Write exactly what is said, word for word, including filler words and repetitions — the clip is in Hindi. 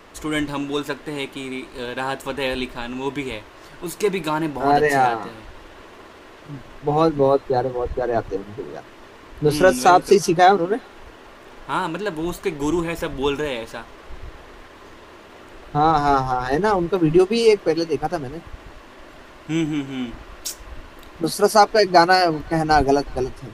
स्टूडेंट हम बोल सकते हैं कि राहत फतेह अली खान, वो भी है, उसके भी गाने बहुत अच्छे आते हैं। बहुत बहुत प्यारे बहुत प्यारे आते हैं उनके यार। नुसरत साहब से ही सिखाया उन्होंने। हाँ मतलब वो उसके गुरु है, सब बोल रहे हैं ऐसा। हाँ हाँ हाँ है ना, उनका वीडियो भी एक पहले देखा था मैंने। हम्म हम्म हम्म नुसरत साहब का एक गाना है, कहना गलत गलत है।